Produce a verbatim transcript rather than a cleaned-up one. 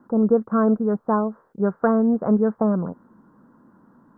and give time to yourself, your friends, and your family.